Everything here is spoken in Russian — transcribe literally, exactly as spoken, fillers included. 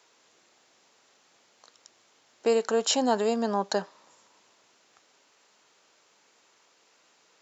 переключи на две минуты